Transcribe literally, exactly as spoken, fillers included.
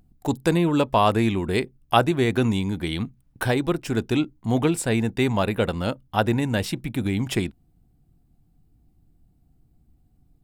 കുത്തനെയുള്ള പാതയിലൂടെ അതിവേഗം നീങ്ങുകയും ഖൈബർ ചുരത്തിൽ മുഗൾ സൈന്യത്തെ മറികടന്ന് അതിനെ നശിപ്പിക്കുകയും ചെയ്തു.